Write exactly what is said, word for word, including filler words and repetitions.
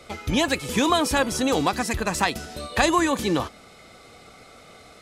宮崎ヒューマンサービスにお任せください。介護用品の